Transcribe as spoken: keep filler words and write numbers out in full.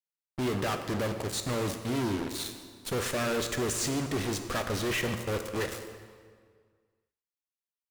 He adopted Uncle Snow's views, so far as to accede to his proposition forthwith.